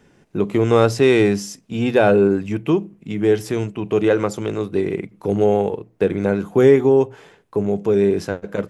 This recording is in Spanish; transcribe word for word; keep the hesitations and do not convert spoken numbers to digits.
Lo que uno hace es ir al YouTube y verse un tutorial más o menos de cómo terminar el juego, cómo puede sacar